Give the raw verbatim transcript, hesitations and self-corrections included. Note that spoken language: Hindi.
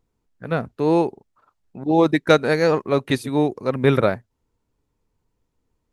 है ना। तो वो दिक्कत है कि अगर किसी को अगर मिल रहा है